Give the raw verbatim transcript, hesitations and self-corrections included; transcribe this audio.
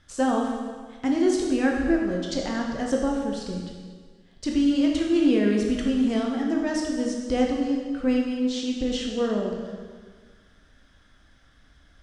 self, and it is to be our privilege to act as a buffer state, to be intermediaries between him and the rest of this deadly, craving, sheepish world.